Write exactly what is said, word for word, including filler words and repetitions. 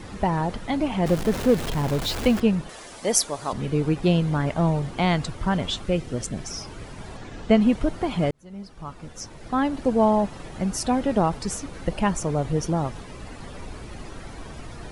bad and ahead of the good cabbage, thinking, "This will help me to regain my own and to punish faithlessness." Then he put the heads in his pockets, climbed the wall, and started off to seek the castle of his love.